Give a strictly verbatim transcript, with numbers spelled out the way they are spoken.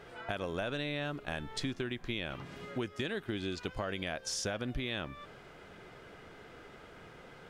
at eleven A M and two thirty P M, with dinner cruises departing at seven P M